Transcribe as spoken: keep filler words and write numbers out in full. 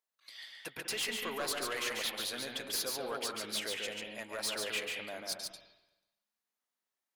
The petition for restoration was presented to the Civil Works Administration and restoration commenced.